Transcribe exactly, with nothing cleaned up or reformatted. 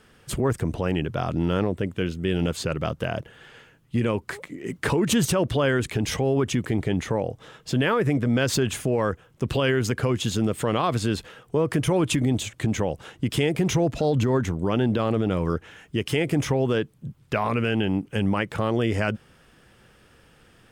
it's worth complaining about, and I don't think there's been enough said about that. You know, c- coaches tell players, control what you can control. So now I think the message for the players, the coaches in the front office is, well, control what you can t- control. You can't control Paul George running Donovan over. You can't control that Donovan and, and Mike Conley had